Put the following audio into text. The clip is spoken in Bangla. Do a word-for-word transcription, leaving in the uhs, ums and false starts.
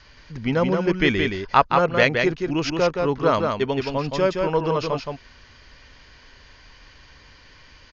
বিনামূল্যে পেলে আপনার ব্যাংকের পুরস্কার প্রোগ্রাম এবং সঞ্চয় প্রণোদনা